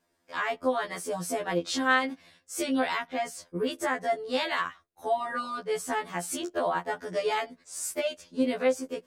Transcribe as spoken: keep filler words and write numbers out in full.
icon na si Jose Marichan, singer-actress Rita Daniela, Coro de San Jacinto at ang Cagayan State University